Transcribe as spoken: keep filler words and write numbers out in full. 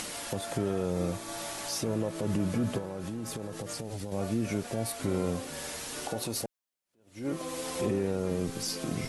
Je pense que euh, si on n'a pas de but dans la vie, si on n'a pas de sens dans la vie, je pense que qu'on se sent perdu et euh,